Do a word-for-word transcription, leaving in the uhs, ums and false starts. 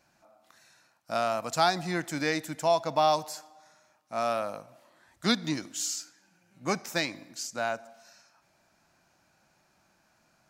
Uh, but I'm here today to talk about uh, good news, good things that